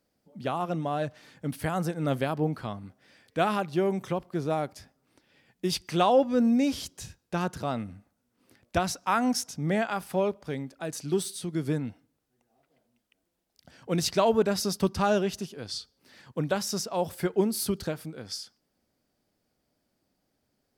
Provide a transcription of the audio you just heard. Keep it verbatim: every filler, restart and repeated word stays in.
Jahren mal im Fernsehen in einer Werbung kam. Da hat Jürgen Klopp gesagt, ich glaube nicht daran, dass Angst mehr Erfolg bringt, als Lust zu gewinnen. Und ich glaube, dass das total richtig ist und dass das auch für uns zutreffend ist.